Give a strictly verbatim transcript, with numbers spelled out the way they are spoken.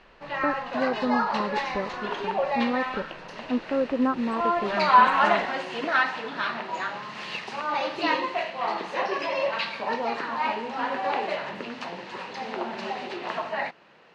But Wilbur had it built himself and liked it, and so it did not matter to him how hard.